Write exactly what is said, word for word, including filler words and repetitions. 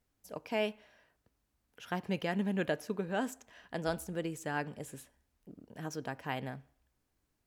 Okay, schreib mir gerne, wenn du dazu gehörst. Ansonsten würde ich sagen, ist es, hast du da keine